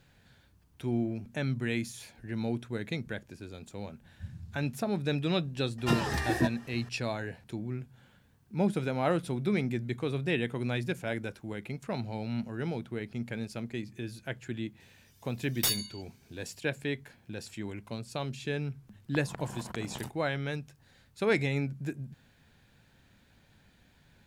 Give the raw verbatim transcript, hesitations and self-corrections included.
to embrace remote working practices and so on. And some of them do not just do it as an H R tool. Most of them are also doing it because of they recognize the fact that working from home or remote working can in some cases is actually contributing to less traffic, less fuel consumption, less office space requirement. So again, the,